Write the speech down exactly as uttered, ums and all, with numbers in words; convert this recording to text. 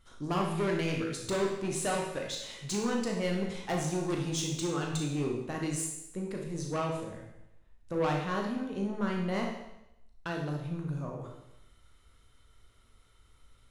Love your neighbors. Don't be selfish. Do unto him as you would he should do unto you. That is, think of his welfare. Though I had him in my net, I let him go.